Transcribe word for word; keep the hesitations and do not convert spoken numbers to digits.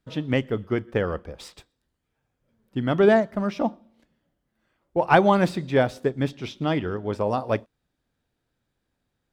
make a good therapist. Do you remember that commercial? Well, I want to suggest that Mister Snyder was a lot like